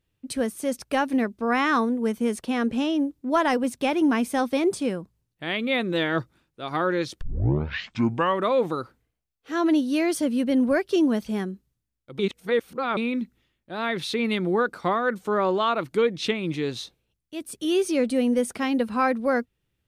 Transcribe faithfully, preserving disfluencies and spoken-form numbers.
to assist Governor Brown with his campaign what I was getting myself into. Hang in there. The hardest is about over. How many years have you been working with him? About fifteen. I've seen him work hard for a lot of good changes. It's easier doing this kind of hard work